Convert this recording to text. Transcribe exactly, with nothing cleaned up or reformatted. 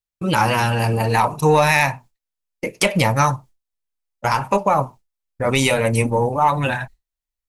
Tóm lại là là, là, là ông thua ha. Chấp chấp nhận không? Rồi hạnh phúc không? Rồi bây giờ là nhiệm vụ của ông là